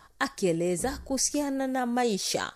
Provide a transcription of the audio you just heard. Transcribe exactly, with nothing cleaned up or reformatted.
akieleza kuhusiana na maisha